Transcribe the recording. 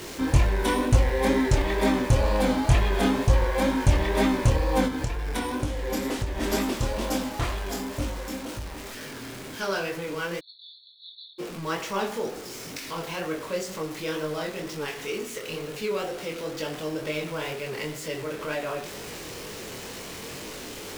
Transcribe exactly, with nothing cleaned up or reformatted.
Hello everyone, my trifles. I've had a request from Fiona Logan to make this, and a few other people jumped on the bandwagon and said what a great idea.